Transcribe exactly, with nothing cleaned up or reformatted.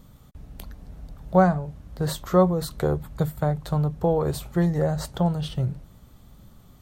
Wow, the stroboscope effect on the ball is really astonishing.